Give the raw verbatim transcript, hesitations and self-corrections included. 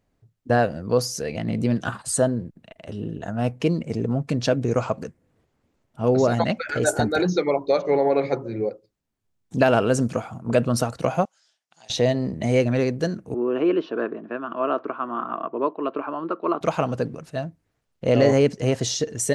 ده بص يعني دي من احسن الاماكن اللي ممكن شاب يروحها بجد. هو بس انا هناك انا انا هيستمتع. لسه ما رحتهاش ولا مره لحد دلوقتي. لا لا لازم تروحها بجد، بنصحك تروحها عشان هي جميلة جدا، وهي للشباب يعني فاهم، ولا هتروحها مع باباك ولا هتروحها مع مامتك ولا هتروحها لما تكبر فاهم. هي لا اه. هي هي في الش- السن